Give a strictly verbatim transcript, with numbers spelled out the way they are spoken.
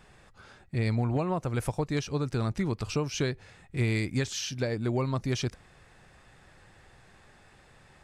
מול וולמרט, אבל לפחות יש עוד אלטרנטיבות. תחשוב שיש, לוולמרט יש את